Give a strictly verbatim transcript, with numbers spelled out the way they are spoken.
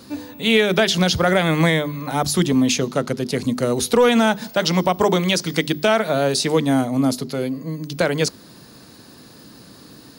И дальше в нашей программе мы обсудим еще, как эта техника устроена. Также мы попробуем несколько гитар. Сегодня у нас тут гитары несколько...